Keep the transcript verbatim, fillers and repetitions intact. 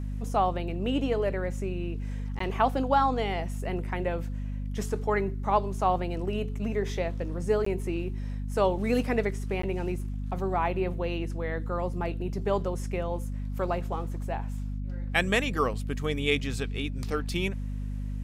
solving and media literacy and health and wellness and kind of just supporting problem solving and lead leadership and resiliency. So really kind of expanding on these a variety of ways where girls might need to build those skills for lifelong success. And many girls between the ages of eight and thirteen